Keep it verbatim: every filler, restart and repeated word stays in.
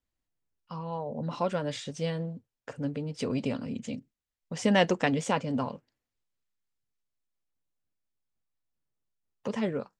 哦，我们好转的时间可能比你久一点了，已经。我现在都感觉夏天到了，不太热。